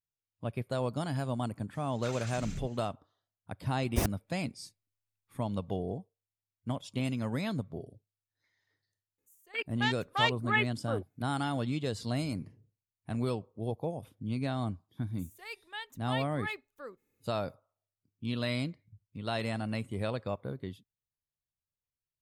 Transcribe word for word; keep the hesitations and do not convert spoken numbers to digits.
Like if they were going to have them under control, they would have had them pulled up a K down the fence from the bore, not standing around the bore. See, and you got fellas on the ground saying, no, no, well, you just land and we'll walk off. And you're going, no worries. Grapefruit. So you land, you lay down underneath your helicopter because